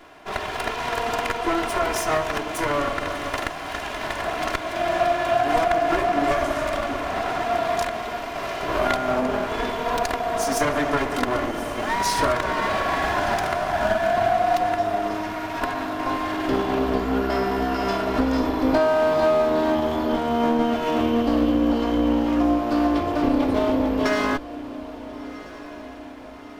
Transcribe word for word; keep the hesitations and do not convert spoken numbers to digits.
Gonna try a song that uh, we haven't written yet. Uh, this is Every Breaking Wave. Let's try it.